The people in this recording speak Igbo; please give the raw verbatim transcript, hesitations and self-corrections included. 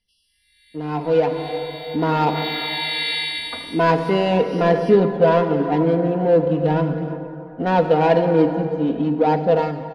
n'ahụ ya ma ma si ma si otu ahụ banye n'ime ogige ahụ na-azọgharị n'etiti igwe atụrụ ahụ.